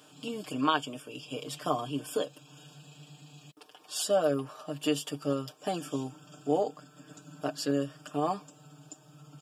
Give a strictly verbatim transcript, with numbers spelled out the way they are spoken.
You can imagine if we hit his car, he would flip. So, I've just took a painful walk back to the car.